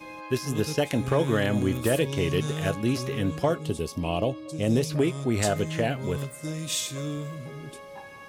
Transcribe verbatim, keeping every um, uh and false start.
This is the second program we've dedicated, at least in part, to this model, and this week we have a chat with